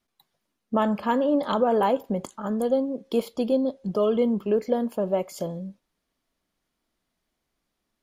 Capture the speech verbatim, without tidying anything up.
Man kann ihn aber leicht mit anderen, giftigen Doldenblütlern verwechseln.